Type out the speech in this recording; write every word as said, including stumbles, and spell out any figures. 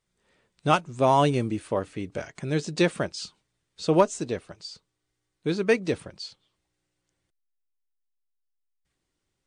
not volume before feedback. And there's a difference. So what's the difference? There's a big difference.